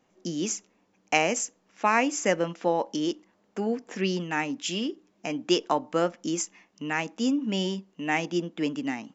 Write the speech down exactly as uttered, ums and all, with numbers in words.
is S five seven four eight two three nine G and date of birth is nineteen May nineteen twenty-nine.